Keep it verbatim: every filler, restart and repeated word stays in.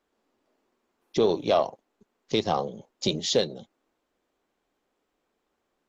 就要非常谨慎了。